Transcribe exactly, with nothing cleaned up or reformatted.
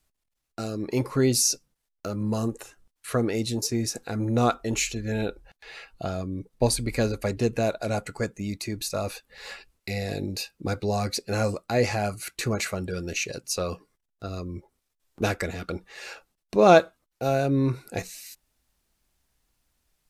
um, increase a month from agencies. I'm not interested in it, um, mostly because if I did that, I'd have to quit the YouTube stuff and my blogs, and I, I have too much fun doing this shit. So um, not going to happen. But um, I th